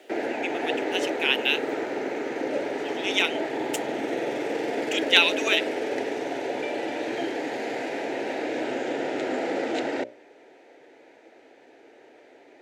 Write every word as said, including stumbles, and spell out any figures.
นี่มันเป็นจุดราชการนะรู้หรือยังจุดยาวด้วย